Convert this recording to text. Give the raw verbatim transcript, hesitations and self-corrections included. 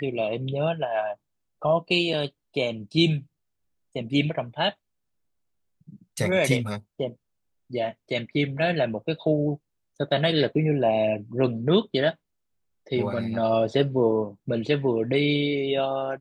như là em nhớ là có cái ờ, chàm chim chàm chim ở Đồng Tháp rất Tràng là đẹp. chim hả? chàm dạ chàm chim đó là một cái khu, sao ta nói, là cứ như là rừng nước vậy đó. Thì mình Wow. ờ, sẽ vừa mình sẽ vừa đi ờ,